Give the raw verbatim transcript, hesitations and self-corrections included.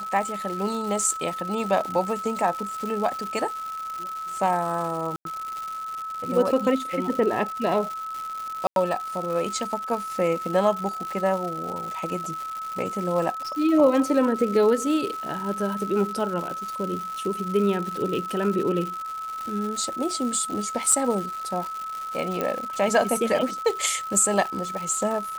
بتاعتي يخلوني الناس يخلوني باوفر ثينك على طول في طول الوقت وكده. ف اللي ما هو ايه تفكريش في الم- حتة الأكل أوي. اه لا، فما بقيتش افكر في, في ان انا اطبخ وكده و- والحاجات دي. بقيت اللي هو لا. بصي، هو انت لما تتجوزي هت... هتبقي مضطرة بقى تدخلي تشوفي الدنيا بتقول ايه، الكلام بيقول ايه. مش ماشي، مش مش بحسها برضه بصراحة. يعني كنت عايزة اقطع في تحسيها ايه؟ الأول بس لا، مش بحسها في